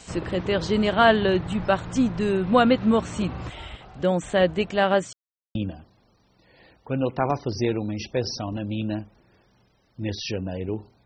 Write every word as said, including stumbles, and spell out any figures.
secrétaire général du parti de Mohamed Morsi. Dans sa déclaration... Quando eu estava a fazer uma inspeção na mina, nesse janeiro,